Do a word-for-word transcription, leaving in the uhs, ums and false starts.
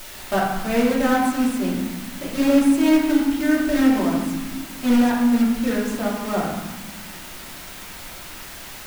But pray without ceasing, that you may sing from pure benevolence, and not from pure self-love.